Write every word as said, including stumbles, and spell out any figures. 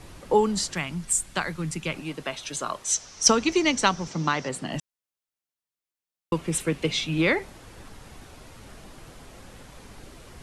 own strengths that are going to get you the best results. So I'll give you an example from my business. Focus for this year.